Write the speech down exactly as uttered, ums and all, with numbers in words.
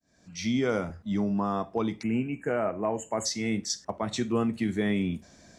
dia em uma policlínica, lá os pacientes, a partir do ano que vem,